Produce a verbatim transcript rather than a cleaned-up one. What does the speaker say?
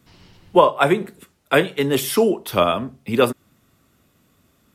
Well, I think in the short term, he doesn't